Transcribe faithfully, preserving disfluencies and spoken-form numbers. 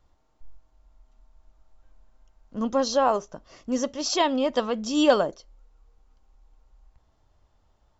ну пожалуйста не запрещай мне этого делать